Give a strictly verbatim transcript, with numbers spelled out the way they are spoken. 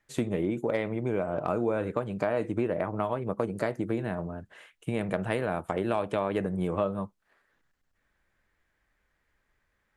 suy nghĩ của em giống như là ở quê thì có những cái chi phí rẻ không nói, nhưng mà có những cái chi phí nào mà khiến em cảm thấy là phải lo cho gia đình nhiều hơn không?